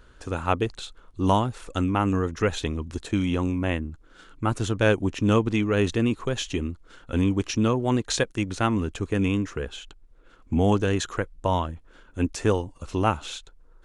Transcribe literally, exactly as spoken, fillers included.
to the habits, life and manner of dressing of the two young men, matters about which nobody raised any question and in which no one except the examiner took any interest. More days crept by, until, at last,